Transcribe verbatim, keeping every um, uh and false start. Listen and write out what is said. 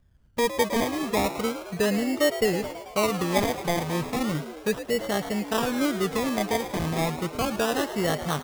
उपधनी यात्री Domingo piece और DNS Barbosa ने उसके शासनकाल में विजयनगर साम्राज्य का दौरा किया था।